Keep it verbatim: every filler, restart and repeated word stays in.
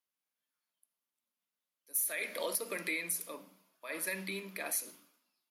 The site also contains a Byzantine castle.